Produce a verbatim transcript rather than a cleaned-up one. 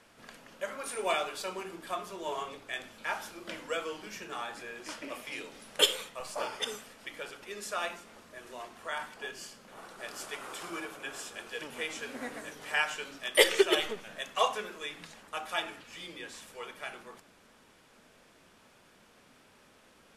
Every once in a while, there's someone who comes along and absolutely revolutionizes a field of study because of insight and long practice and stick-to-itiveness and dedication and passion and insight and ultimately a kind of genius for the kind of work.